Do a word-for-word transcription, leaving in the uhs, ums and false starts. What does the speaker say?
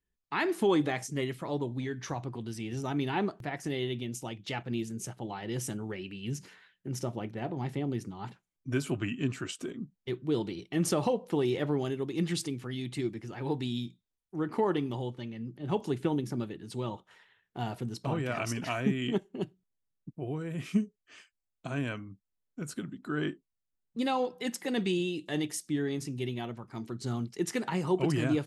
I'm fully vaccinated for all the weird tropical diseases. I mean, I'm vaccinated against like Japanese encephalitis and rabies and stuff like that, but my family's not. This will be interesting. It will be. And so hopefully, everyone, it'll be interesting for you too, because I will be recording the whole thing and, and hopefully filming some of it as well uh, for this podcast. Oh, yeah. I mean, I, boy, I am, it's going to be great. You know, it's going to be an experience in getting out of our comfort zone. It's going to, I hope it's oh, going to yeah. be a